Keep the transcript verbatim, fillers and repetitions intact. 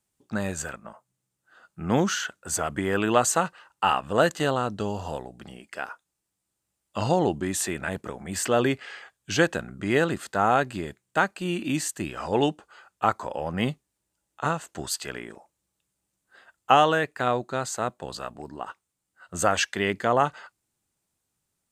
zrno. Nuž zabielila sa a vletela do holubníka. Holuby si najprv mysleli, že ten biely vták je taký istý holub ako oni a vpustili ju. Ale Kavka sa pozabudla. Zaškriekala